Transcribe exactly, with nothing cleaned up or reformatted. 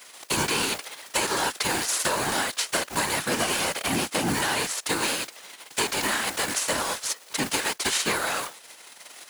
Indeed, they loved him so much that whenever they had anything nice to eat, they denied themselves to give it to Shiro.